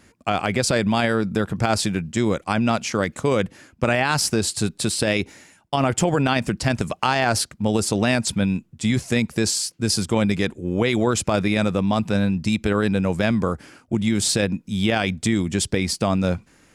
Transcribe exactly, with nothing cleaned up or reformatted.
I, I guess I admire their capacity to do it. I'm not sure I could, but I asked this to to say, on October ninth or tenth, if I ask Melissa Lantsman, do you think this this is going to get way worse by the end of the month and then deeper into November? Would you have said, yeah, I do, just based on the